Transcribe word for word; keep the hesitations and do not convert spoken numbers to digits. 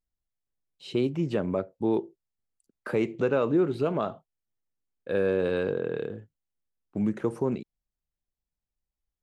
Şey diyeceğim bak bu kayıtları alıyoruz ama eee, bu mikrofon